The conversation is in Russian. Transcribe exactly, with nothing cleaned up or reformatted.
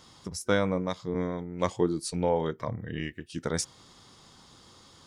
Постоянно нах- находятся новые там и какие-то растения.